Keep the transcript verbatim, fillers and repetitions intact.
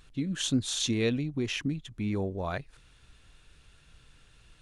You sincerely wish me to be your wife?